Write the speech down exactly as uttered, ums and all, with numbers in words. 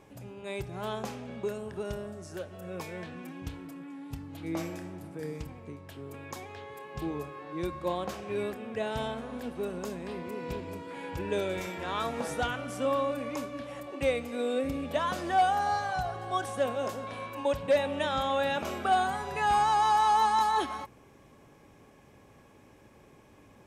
Ngày tháng bơ vơ giận hờn, nghĩ về tình người buồn như con nước đã vơi. Lời nào gian dối để người đã lỡ một giờ, một đêm nào em bơ ngơ.